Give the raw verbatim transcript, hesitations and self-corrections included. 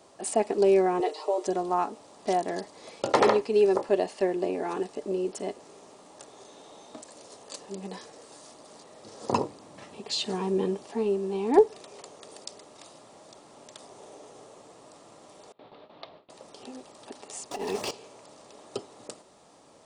a second layer on, it holds it a lot better. And you can even put a third layer on if it needs it. I'm going to make sure I'm in frame there. Okay, put this back.